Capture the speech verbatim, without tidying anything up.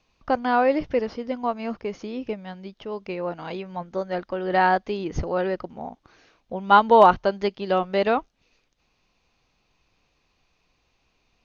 carnavales, pero sí tengo amigos que sí, que me han dicho que bueno, hay un montón de alcohol gratis y se vuelve como un mambo bastante quilombero.